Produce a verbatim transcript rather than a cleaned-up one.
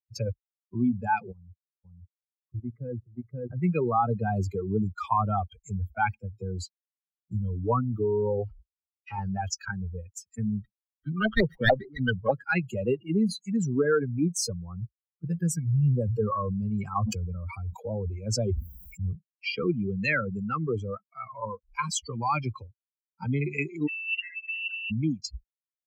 to read that one. Because because I think a lot of guys get really caught up in the fact that there's, you know, one girl and that's kind of it. And like I said in the book, I get it. It is it is rare to meet someone, but that doesn't mean that there are many out there that are high quality. As I you know, showed you in there, the numbers are are astrological. I mean, it, it meet